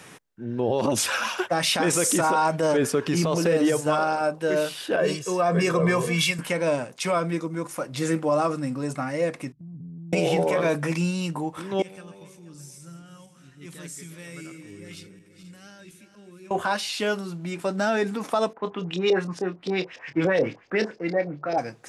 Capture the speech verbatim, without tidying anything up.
Nossa. Cachaçada. Pensou que só, pensou que só seria uma... Puxa, e o amigo meu bom. fingindo que era... Tinha um amigo meu que desembolava no inglês na época, fingindo Nossa. que era gringo. Nossa. E aquela confusão. E eu falei assim, velho... Eu rachando os bicos, falando, não, ele não fala português, não sei o quê. E, velho, ele é um cara,